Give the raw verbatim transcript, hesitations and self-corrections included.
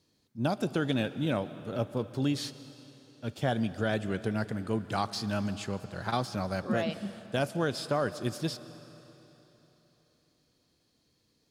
Not that they're going to, you know, a, a police academy graduate, they're not going to go doxing them and show up at their house and all that. Right. But that's where it starts. It's just